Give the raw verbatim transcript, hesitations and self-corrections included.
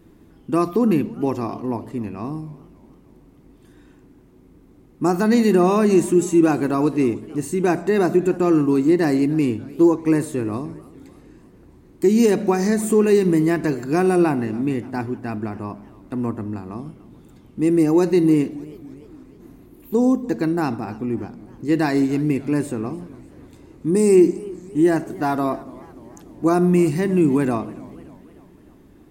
ดอตู้นี่บ่ทอหลอกขี้เนี่ยเนาะมาตอนนี้นี่ดอเยซูสีบากระดาวติเยซูบาเตบาตุตตอลุเยดายิมีตัวเคลสเหรอกะเยปวยเฮโซเลยเมญาตะกะละละเนี่ยเมตาหุตาบลาดอตำนอตำลาเหรอเมเมอวตินี่ตูตะกันนาบากลุบะเยดายิมีเคลสเหรอเมยาตาดอว่ามีเฮนุเวดอ